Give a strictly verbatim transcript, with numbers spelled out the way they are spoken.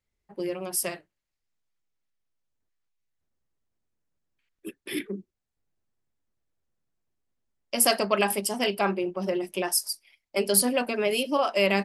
pudieron hacer. Exacto, por las fechas del camping, pues de las clases. Entonces lo que me dijo era